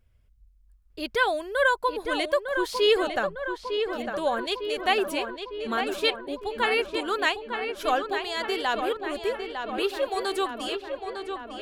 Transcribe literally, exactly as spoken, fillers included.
এটা অন্যরকম হলে তো খুশিই হতাম, কিন্তু অনেক নেতাই যে মানুষের উপকারের তুলনায় স্বল্পমেয়াদী লাভের প্রতি বেশি মনোযোগ দিয়ে